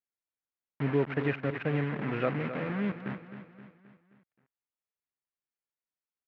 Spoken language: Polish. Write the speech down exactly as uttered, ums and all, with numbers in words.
Nie było przecież naruszeniem żadnej tajemnicy.